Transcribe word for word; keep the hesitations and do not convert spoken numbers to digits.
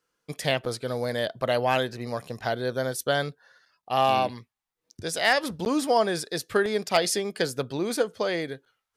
Tampa's going to win it, but I wanted it to be more competitive than it's been. Um, mm. This Avs Blues one is is pretty enticing because the Blues have played